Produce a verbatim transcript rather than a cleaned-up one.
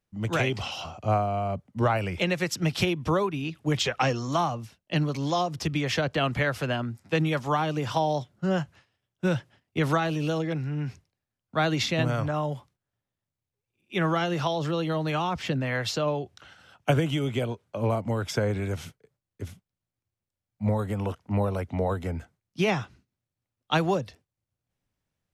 McCabe right. uh, Riley. And if it's McCabe Brody, which I love and would love to be a shutdown pair for them, then you have Riley Hall. Uh, uh, you have Riley Lilligren. Hmm. Riley Shen, well, no. You know, Riley Hall is really your only option there. So I think you would get a lot more excited if if Morgan looked more like Morgan. Yeah, I would.